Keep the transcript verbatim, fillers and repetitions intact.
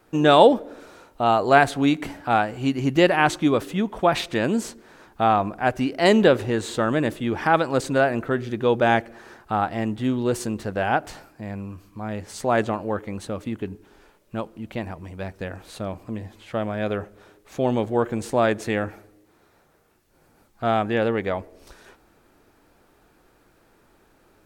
No. Uh, last week, uh, he, he did ask you a few questions um, at the end of his sermon. If you haven't listened to that, I encourage you to go back uh, and do listen to that. And my slides aren't working, so if you could, nope, you can't help me back there. So let me try my other form of working slides here. Uh, yeah, there we go.